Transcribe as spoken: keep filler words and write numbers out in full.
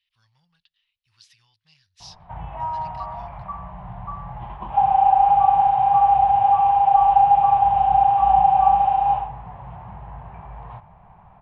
For a moment, it was the old man's. And then it got